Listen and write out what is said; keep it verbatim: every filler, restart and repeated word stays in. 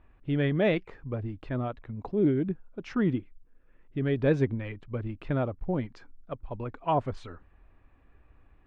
He may make, but he cannot conclude, a treaty. He may designate, but he cannot appoint, a public officer.